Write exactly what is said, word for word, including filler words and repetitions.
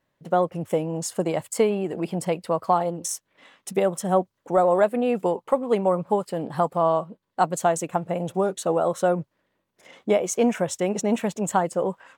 developing things for the F T that we can take to our clients to be able to help grow our revenue, but probably more important, help our advertising campaigns work so well. So yeah, it's interesting. It's an interesting title,